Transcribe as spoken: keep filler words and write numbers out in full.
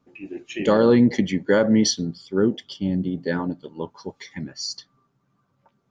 Darling, could you grab me some throat candy down at the local chemist?